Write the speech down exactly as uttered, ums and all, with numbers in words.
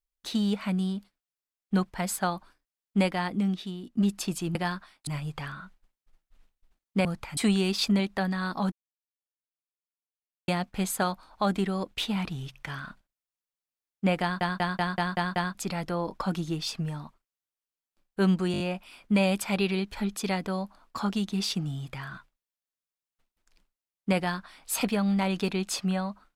기이하니 높아서 내가 능히 미치지 내가 나이다. 내 못한 주의 신을 떠나 어디 내 앞에서 어디로 피하리이까. 내가 지라도 거기 계시며 음부에 내 자리를 펼지라도 거기 계시니이다. 내가 새벽 날개를 치며